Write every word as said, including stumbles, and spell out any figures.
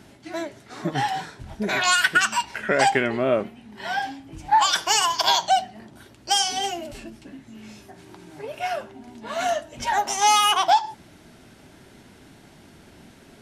Cracking him up. Where'd he go?